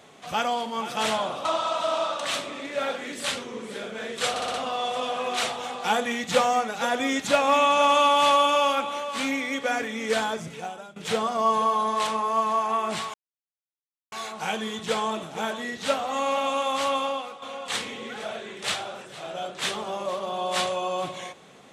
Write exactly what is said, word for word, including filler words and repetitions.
خرامان خرام علی جان علی جان میبری از حرم جان علی جان علی جان میبری از حرم جان